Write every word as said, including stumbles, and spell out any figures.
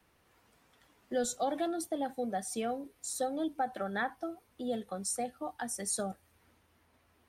Los órganos de la Fundación son el Patronato y el Consejo Asesor.